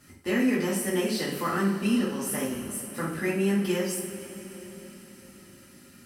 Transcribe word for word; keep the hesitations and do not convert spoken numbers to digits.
They're your destination for unbeatable savings, from premium gifts